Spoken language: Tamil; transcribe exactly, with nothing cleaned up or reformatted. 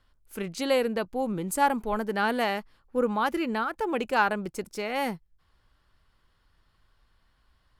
ஃபிரிட்ஜ்ல இருந்த பூ மின்சாரம் போனதுனால ஒரு மாதிரி நாத்தம் அடிக்க ஆரம்பிச்சிருச்சே.